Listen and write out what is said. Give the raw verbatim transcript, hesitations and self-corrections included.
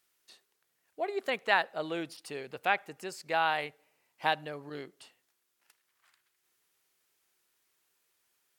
What do you think that alludes to? The fact that this guy had no root.